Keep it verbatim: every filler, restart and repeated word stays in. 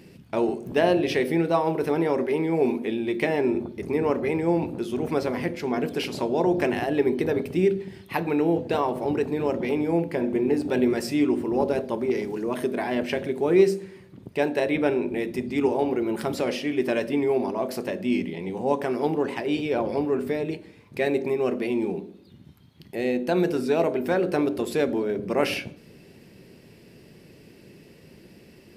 او ده اللي شايفينه ده عمر ثمانية وأربعين يوم، اللي كان اثنين وأربعين يوم الظروف ما سمحتش وما عرفتش اصوره، كان اقل من كده بكتير. حجم النمو بتاعه في عمر اثنين وأربعين يوم كان بالنسبه لمثيله في الوضع الطبيعي واللي واخد رعايه بشكل كويس كان تقريبا تديله عمر من خمسة وعشرين ل ثلاثين يوم على اقصى تقدير يعني، وهو كان عمره الحقيقي او عمره الفعلي كان اثنين وأربعين يوم. اه تمت الزياره بالفعل وتم التوصيه برش